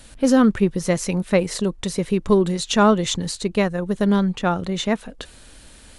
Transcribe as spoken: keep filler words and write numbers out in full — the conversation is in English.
His unprepossessing face looked as if he pulled his childishness together with an unchildish effort.